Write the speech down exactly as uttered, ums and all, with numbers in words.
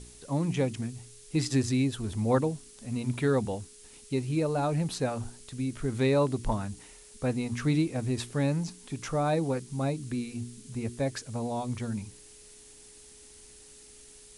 his own judgment, his disease was mortal and incurable, yet he allowed himself to be prevailed upon by the entreaty of his friends to try what might be the effects of a long journey.